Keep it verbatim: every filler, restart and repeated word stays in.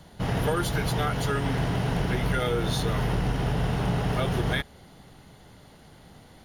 First, it's not true because um, of the man.